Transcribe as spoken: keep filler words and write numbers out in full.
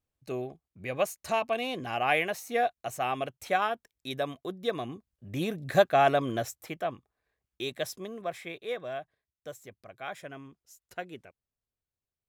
तु व्यवस्थापने नारायणस्य असामर्थ्यात् इदम् उद्यमं दीर्घकालं न स्थितम्, एकस्मिन् वर्षे एव तस्य प्रकाशनं स्थगितम्।